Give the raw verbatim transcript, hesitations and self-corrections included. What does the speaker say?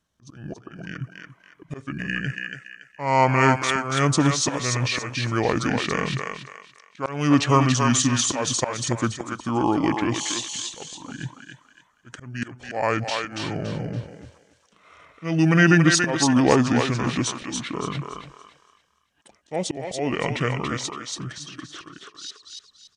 Epiphany. Um, an experience of a sudden and shocking realization. Generally, the term is used to describe a scientific breakthrough or religious discovery. It can be applied to an illuminating discovery, realization, or disclosure. It's also a holiday on January sixth.